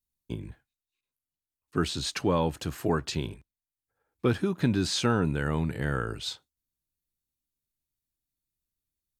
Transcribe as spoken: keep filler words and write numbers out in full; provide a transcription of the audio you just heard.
verses twelve to fourteen. But who can discern their own errors?